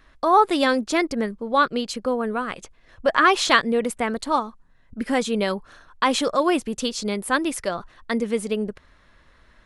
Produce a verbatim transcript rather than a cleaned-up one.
All the young gentlemen will want me to go and write, but I shan't notice them at all, because, you know, I shall always be teaching in Sunday school and visiting the